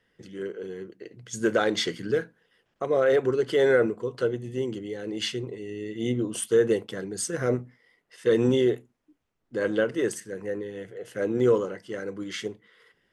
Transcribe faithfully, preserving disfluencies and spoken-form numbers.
ediliyor. E, bizde de aynı şekilde. Ama e, buradaki en önemli konu tabii dediğin gibi yani işin e, iyi bir ustaya denk gelmesi. Hem fenli derlerdi ya eskiden yani e, fenli olarak yani bu işin